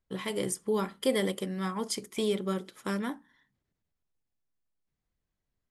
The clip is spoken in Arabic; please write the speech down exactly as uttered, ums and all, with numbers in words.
ولا حاجة اسبوع كده، لكن ما اقعدش كتير برضو، فاهمة؟